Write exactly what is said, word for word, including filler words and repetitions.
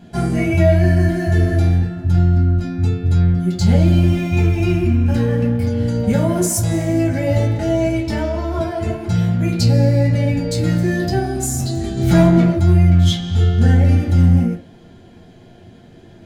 You take back your spirit, they die, returning to the dust from which they came.